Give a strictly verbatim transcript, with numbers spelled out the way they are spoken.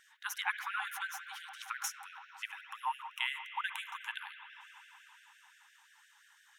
dass die Aquarienpflanzen nicht richtig wachsen. Sie werden braun, gelb oder gehen komplett ein.